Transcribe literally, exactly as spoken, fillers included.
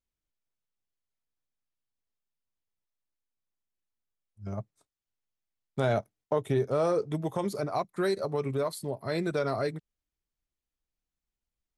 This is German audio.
Ja. Naja, okay. Äh, du bekommst ein Upgrade, aber du darfst nur eine deiner eigenen